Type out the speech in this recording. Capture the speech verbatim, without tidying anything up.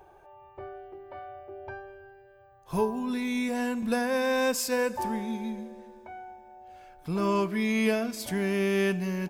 Holy and blessed three, glorious Trinity,